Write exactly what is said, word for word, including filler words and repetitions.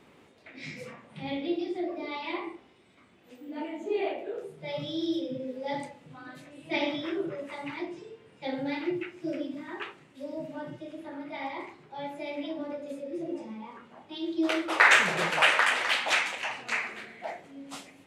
Henry जी समझाया सही सही समझ संबंध सुविधा वो बहुत अच्छे से समझ आया और सर ने बहुत अच्छे से भी समझाया। Thank you.